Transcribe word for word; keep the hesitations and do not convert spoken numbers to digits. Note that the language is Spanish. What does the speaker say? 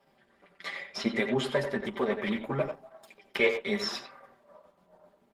Si te gusta este tipo de película, ¿qué es?